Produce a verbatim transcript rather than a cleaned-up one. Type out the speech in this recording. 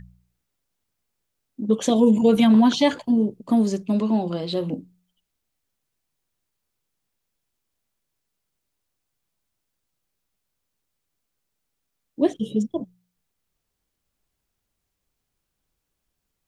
Donc ça vous revient moins cher quand vous, quand vous êtes nombreux en vrai, j'avoue. Ouais, c'est faisable.